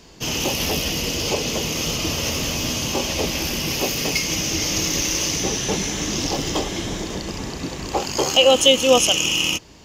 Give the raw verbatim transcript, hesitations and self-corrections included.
哎呦，这一句我省。